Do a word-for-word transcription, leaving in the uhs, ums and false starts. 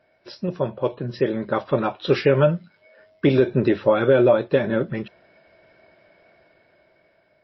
vom potenziellen Gaffern abzuschirmen, bildeten die Feuerwehrleute eine Mensch